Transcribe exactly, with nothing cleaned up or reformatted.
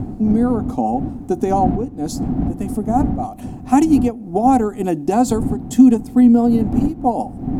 miracle that they all witnessed that they forgot about? How do you get water in a desert for two to three million people?